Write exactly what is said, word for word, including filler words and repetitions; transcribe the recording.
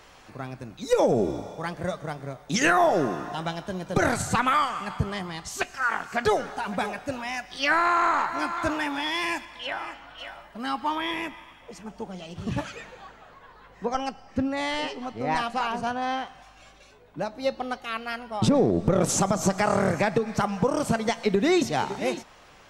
Kurang ngeten. Yo. Kurang gerak, kurang gerak. Yo. Tambah ngeten ngeten. Bersama ngeten nih Met. Sekar Gadung. Tambah ngeten Met. Yo. Ngeten nih Met. Yo. Yo. Kenapa Met? Wis metu kayak ini. Bukan ngeden nih, metu nyapa ke sana. Lah piye penekanan kok. Yo bersama Sekar Gadung campur sarinya Indonesia. Eh.